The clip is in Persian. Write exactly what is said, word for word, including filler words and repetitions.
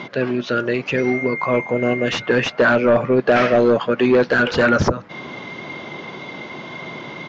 روزانه‌ای که او با کارکنانش داشت، در راهرو، در غذاخوری یا در جلسات.